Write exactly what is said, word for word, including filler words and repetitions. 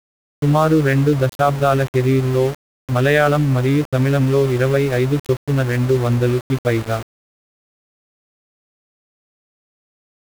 సుమారు రెండు దశాబ్దాల కెరీర్లో మలయాళం మరియు తమిళంలో ఇరవై ఐదు చొప్పున రెండు వందలుకి పైగా